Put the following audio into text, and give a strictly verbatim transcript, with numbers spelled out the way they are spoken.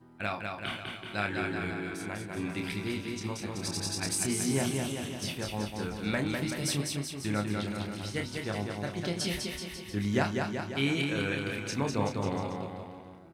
Alors, alors, alors, là, le, le, le scénario que vous décrivez, effectivement, ça consiste à saisir différentes manifestations de l'intelligence artificielle, différents applicatifs de l'I A, et euh, effectivement, dans, dans